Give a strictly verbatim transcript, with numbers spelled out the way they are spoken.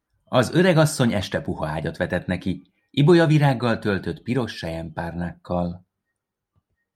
Az öregasszony este puha ágyat vetett neki, ibolyavirággal töltött piros selyempárnákkal.